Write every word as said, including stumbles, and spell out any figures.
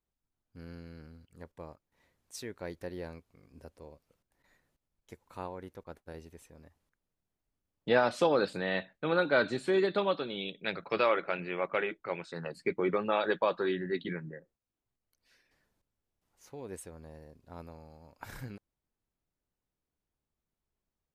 うーん、やっぱ中華イタリアンだと結構香りとか大事ですよね。いや、そうですね。でもなんか自炊でトマトになんかこだわる感じわかるかもしれないです。結構いろんなレパートリーでできるんで。そうですよね。あの